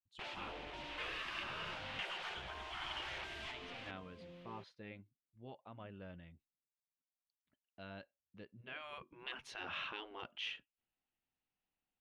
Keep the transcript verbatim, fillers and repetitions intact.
Let's pop. eighteen hours of fasting. What am I learning? Uh, that no matter how much